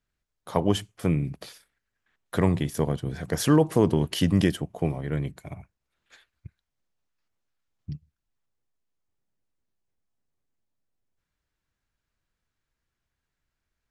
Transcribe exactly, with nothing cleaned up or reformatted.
가고 싶은 그런 게 있어가지고 약간 슬로프도 긴 게 좋고 막 이러니까.